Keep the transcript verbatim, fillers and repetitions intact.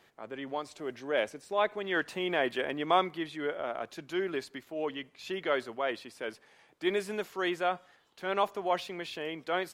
uh, that he wants to address. It's like when you're a teenager and your mum gives you a, a to-do list before you, she goes away. She says, dinner's in the freezer, turn off the washing machine, don't